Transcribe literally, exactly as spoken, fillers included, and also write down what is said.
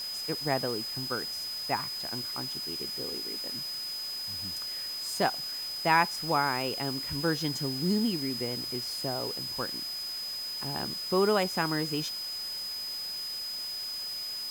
it readily converts back to unconjugated bilirubin. Mm-hmm. So that's why um, conversion to lumirubin is so important. Um, photoisomerization